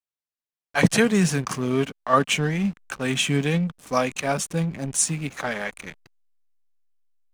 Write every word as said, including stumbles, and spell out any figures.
Activities include archery, clay shooting, fly casting, and sea kayaking.